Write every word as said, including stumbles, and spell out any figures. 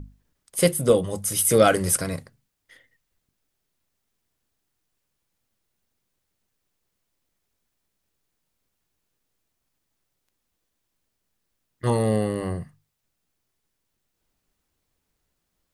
節度を持つ必要があるんですかね。うーん。